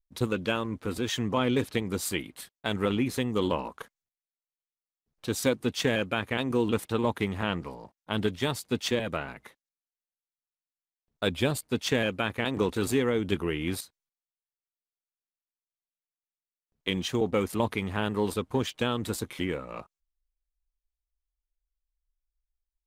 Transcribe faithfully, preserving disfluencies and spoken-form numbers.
to the down position by lifting the seat and releasing the lock. To set the chair back angle, lift a locking handle and adjust the chair back. Adjust the chair back angle to zero degrees. Ensure both locking handles are pushed down to secure.